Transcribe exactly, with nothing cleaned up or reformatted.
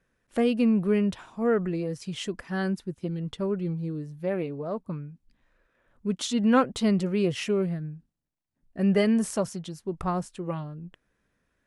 Fagin grinned horribly as he shook hands with him and told him he was very welcome, which did not tend to reassure him. And then the sausages were passed around.